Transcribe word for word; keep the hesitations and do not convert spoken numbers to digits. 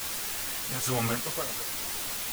En su momento, cuando